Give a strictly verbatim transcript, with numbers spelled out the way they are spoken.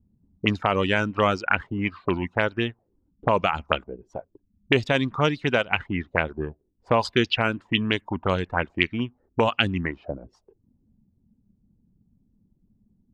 این فرایند را از اخیر شروع کرده تا به اول برسد. بهترین کاری که در اخیر کرده ساخت چند فیلم کوتاه تلفیقی با انیمیشن است.